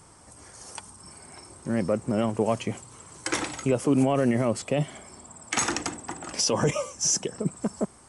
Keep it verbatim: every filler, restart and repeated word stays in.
All right, bud. I don't have to watch you. You got food and water in your house, okay? Sorry, scared him.